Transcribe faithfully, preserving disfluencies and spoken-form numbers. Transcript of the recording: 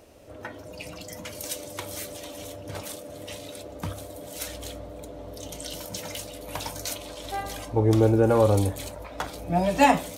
Bugün menüde ne var anne? Menüde